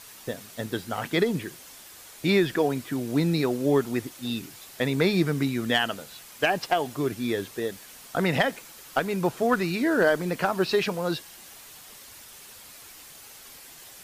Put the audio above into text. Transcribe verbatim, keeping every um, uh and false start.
him and does not get injured, he is going to win the award with ease. And he may even be unanimous. That's how good he has been. I mean, heck, I mean, before the year, I mean, the conversation was,